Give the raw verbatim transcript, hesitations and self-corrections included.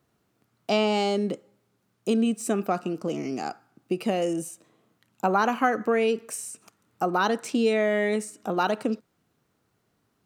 And it needs some fucking clearing up because a lot of heartbreaks, a lot of tears, a lot of confusion.